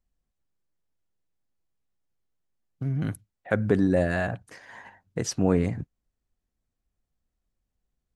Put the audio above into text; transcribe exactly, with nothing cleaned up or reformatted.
مهم. بحب ال اسمه ايه؟